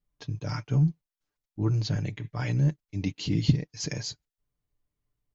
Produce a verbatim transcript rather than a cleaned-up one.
Datum wurden seine Gebeine in die Kirche Ss.